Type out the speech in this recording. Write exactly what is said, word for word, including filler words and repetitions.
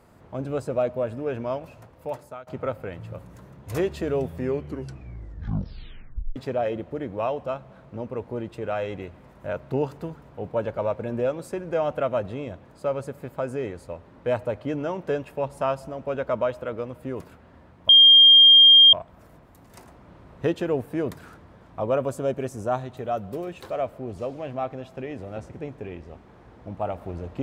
onde você vai com as duas mãos forçar aqui para frente, ó. Retirou o filtro, tirar ele por igual, tá? Não procure tirar ele é, torto, ou pode acabar prendendo. Se ele der uma travadinha, só você fazer isso, ó. Aperta aqui, não tente forçar, senão pode acabar estragando o filtro. Ó. Retirou o filtro, agora você vai precisar retirar dois parafusos. Algumas máquinas três, ó, nessa aqui tem três, ó. Um parafuso aqui.